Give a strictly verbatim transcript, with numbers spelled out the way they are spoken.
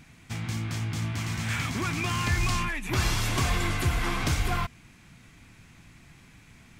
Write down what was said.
With my mind.